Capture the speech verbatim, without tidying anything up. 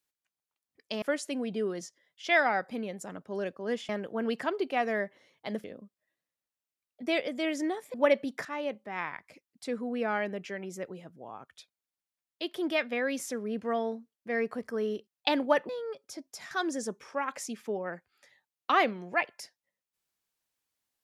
And first thing we do is share our opinions on a political issue. And when we come together and the there there's nothing what it be tie it back to who we are and the journeys that we have walked. It can get very cerebral very quickly. And what to comes as a proxy for I'm right.